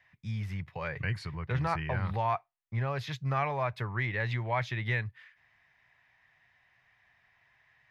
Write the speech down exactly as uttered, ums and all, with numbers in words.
easy play. Makes it look There's easy, not yeah. a lot, you know, it's just not a lot to read. As you watch it again,